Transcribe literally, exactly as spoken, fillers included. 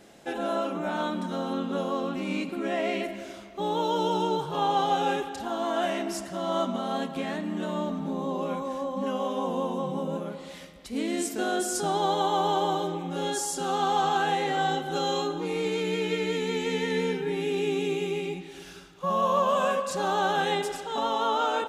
Around the lowly grave, oh, hard times come again no more, no more. 'Tis the song, the sigh of the weary. Hard times, hard